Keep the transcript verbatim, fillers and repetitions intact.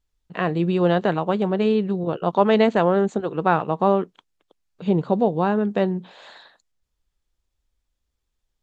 อ่านรีวิวนะแต่เราก็ยังไม่ได้ดูอะเราก็ไม่แน่ใจว่ามันสนุกหรือเปล่าเราก็เห็นเขาบอกว่ามันเป็น